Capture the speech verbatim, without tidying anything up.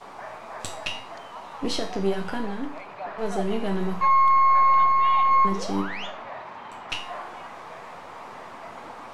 bishatu bihakana bazabigana makuru